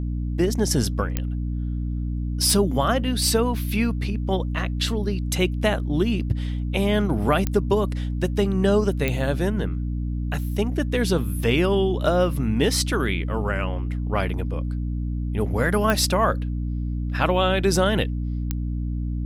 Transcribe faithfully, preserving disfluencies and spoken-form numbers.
business's brand. So why do so few people actually take that leap and write the book that they know that they have in them? I think that there's a veil of mystery around writing a book. You know, where do I start? How do I design it?